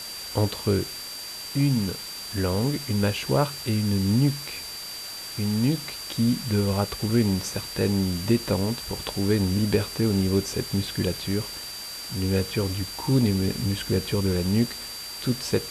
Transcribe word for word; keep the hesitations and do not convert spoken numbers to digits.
entre une langue, une mâchoire et une nuque. Une nuque qui devra trouver une certaine détente pour trouver une liberté au niveau de cette musculature. Musculature du cou, musculature de la nuque, toute cette